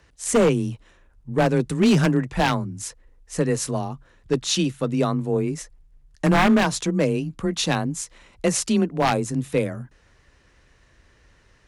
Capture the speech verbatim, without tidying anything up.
Say, rather three hundred pounds, said Isla, the chief of the envoys, and our master may, perchance, esteem it wise and fair.